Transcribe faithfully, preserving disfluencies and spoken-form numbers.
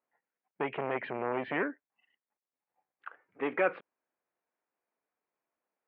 They can make some noise here. They've got